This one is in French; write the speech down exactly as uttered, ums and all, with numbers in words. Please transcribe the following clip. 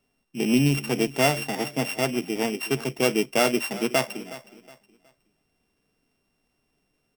Les ministres d'État sont responsables devant le secrétaire d'État de son département.